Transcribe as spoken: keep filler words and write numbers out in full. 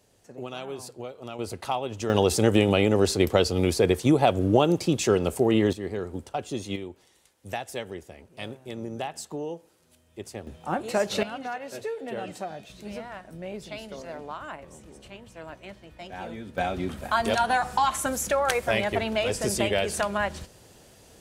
When I was when I was a college journalist interviewing my university president, who said, if you have one teacher in the four years you're here who touches you, that's everything. And in that school, it's him. I'm He's touched. I'm not a student, and I'm touched. He's yeah. amazing. Changed story. their lives. He's changed their life. Anthony, thank values, you. Values, values. Another yep. awesome story from thank Anthony you. Mason. Nice to see thank you, guys. you so much.